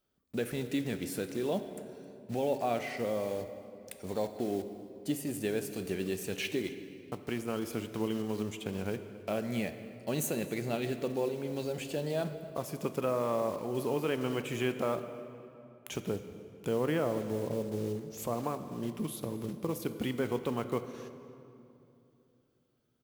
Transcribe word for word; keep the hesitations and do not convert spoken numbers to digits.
definitívne vysvetlilo, bolo až v roku devätnásťstodeväťdesiatštyri. A priznali sa, že to boli mimozemšťania, hej? A nie. Oni sa nepriznali, že to boli mimozemšťania. Asi to teda ozrejmeme, čiže je tá... Čo to je? Teória? Alebo, alebo fáma? Mýtus? Alebo proste príbeh o tom, ako